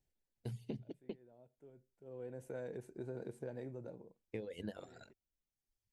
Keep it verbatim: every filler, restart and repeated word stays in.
Así que no, estuvo, estuvo buena esa, esa, esa, esa anécdota, po. Qué buena, Sí, man.